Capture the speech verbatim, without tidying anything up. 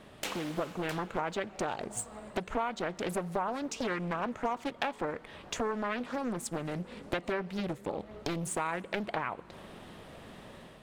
What Glamour Project does. The project is a volunteer nonprofit effort to remind homeless women that they're beautiful inside and out.